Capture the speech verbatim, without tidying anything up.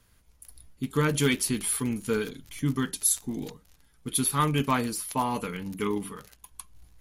He graduated from the Kubert School, which was founded by his father in Dover.